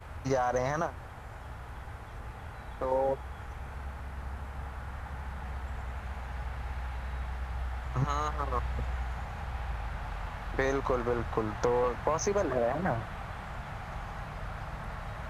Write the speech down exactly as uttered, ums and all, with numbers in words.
जा रहे हैं ना। तो हाँ हाँ बिल्कुल बिल्कुल तो पॉसिबल है है ना।